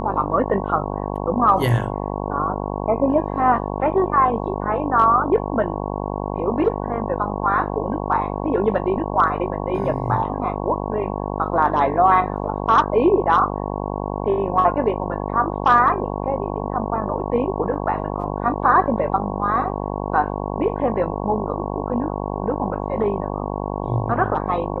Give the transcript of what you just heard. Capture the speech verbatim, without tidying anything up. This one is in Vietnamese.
và làm mới tinh thần, đúng không? Yeah. Đó, cái thứ nhất ha. Cái thứ hai chị thấy nó giúp mình hiểu biết thêm về văn hóa của nước bạn. Ví dụ như mình đi nước ngoài đi, mình đi Nhật Bản, Hàn Quốc đi, hoặc là Đài Loan, hoặc là Pháp, Ý gì đó, thì ngoài cái việc mà mình khám phá những cái địa điểm tham quan nổi tiếng của nước bạn, mình còn khám phá thêm về văn hóa và biết thêm về một ngôn ngữ của cái nước nước mà mình sẽ đi nữa. Nó rất là hay.